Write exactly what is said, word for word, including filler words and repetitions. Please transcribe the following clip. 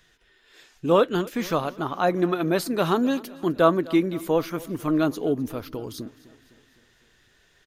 Leutnant Fischer hat nach eigenem Ermessen gehandelt und damit gegen die Vorschriften von ganz oben verstoßen.